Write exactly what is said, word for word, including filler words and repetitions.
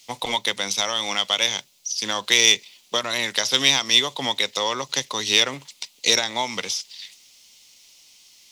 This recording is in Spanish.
como que pensaron en una pareja, sino que, bueno, en el caso de mis amigos, como que todos los que escogieron eran hombres.